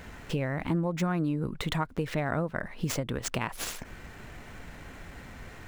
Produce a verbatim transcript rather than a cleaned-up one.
here, and we'll join you to talk the affair over," he said to his guests.